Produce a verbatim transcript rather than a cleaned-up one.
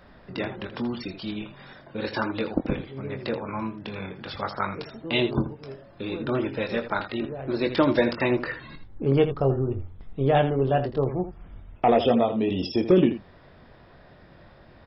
de tout ce qui ressemblait au P E L. On était au nombre de, de soixante et un groupes dont je faisais partie. Nous étions vingt-cinq. À la gendarmerie, c'est élu.